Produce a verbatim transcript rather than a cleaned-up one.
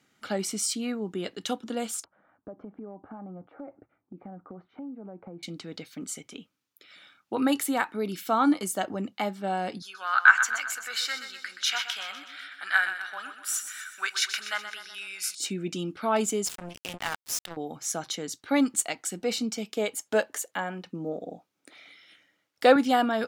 closest to you will be at the top of the list, but if you're planning a trip, you can of course change your location to a different city. What makes the app really fun is that whenever you are at an exhibition, you can check in and earn points, which can then be used to redeem prizes from the in-app store, such as prints, exhibition tickets, books, and more. Go with Yamo